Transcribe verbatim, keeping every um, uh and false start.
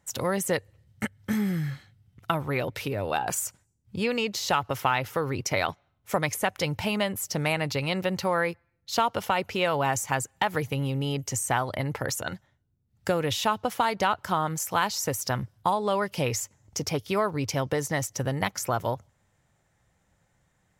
Or is it a real P O S? You need Shopify for retail. From accepting payments to managing inventory, Shopify P O S has everything you need to sell in person. Go to shopify.com slash system, all lowercase, to take your retail business to the next level.